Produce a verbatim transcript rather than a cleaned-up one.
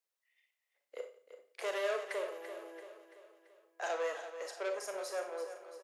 Eh, creo que... A ver, espero que eso no sea muy